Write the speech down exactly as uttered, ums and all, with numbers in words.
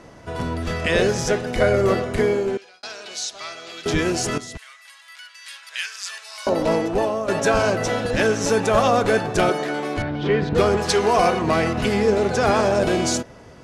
Is a coracoon just the is a wall a dad, is a dog a duck? She's going to warm my ear, Dad, and